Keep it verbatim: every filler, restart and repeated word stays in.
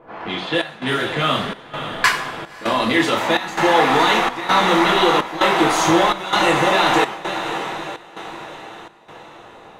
He's set. Here it comes. Oh, and here's a fastball right down the middle of the plate. It's swung on and hit out to